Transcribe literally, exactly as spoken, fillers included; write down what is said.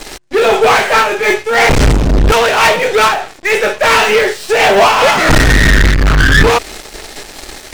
You're the worst out of the big three! The only hype you got is the failure shit! What?